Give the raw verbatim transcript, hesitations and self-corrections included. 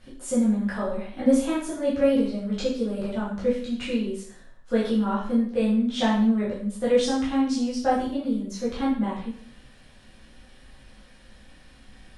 cinnamon color, and is handsomely braided and reticulated on thrifty trees, flaking off in thin, shining ribbons that are sometimes used by the Indians for tent matting.